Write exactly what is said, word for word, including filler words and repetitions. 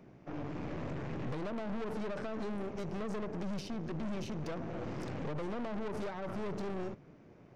بينما هو في رخاء إذ نزلت به شدة, به شدة وبينما هو في عافية